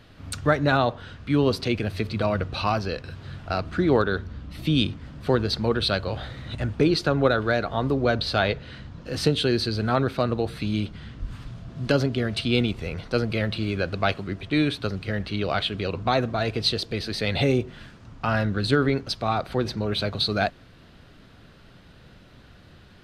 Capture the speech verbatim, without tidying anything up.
Right now, Buell has taken a fifty dollar deposit uh, pre-order fee for this motorcycle. And based on what I read on the website, essentially this is a non-refundable fee. Doesn't guarantee anything. Doesn't guarantee that the bike will be produced. Doesn't guarantee you'll actually be able to buy the bike. It's just basically saying, hey, I'm reserving a spot for this motorcycle so that